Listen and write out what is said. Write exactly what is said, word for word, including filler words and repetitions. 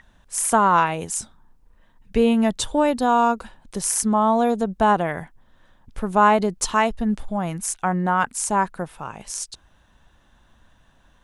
Size. Being a toy dog, the smaller the better, provided type and points are not sacrificed.